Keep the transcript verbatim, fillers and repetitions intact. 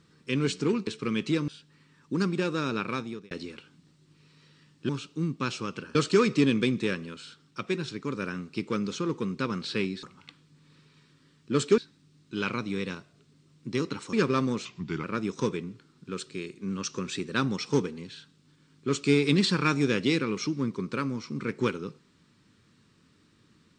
En nuestro último les prometíamos una mirada a la radio de ayer. Damos un paso atrás. Los que hoy tienen veinte años apenas recordarán que cuando solo contaban seis, los que hoy la radio era de otra forma. Hoy hablamos de la radio joven, los que nos consideramos jóvenes, los que en esa radio de ayer a lo sumo encontramos un recuerdo.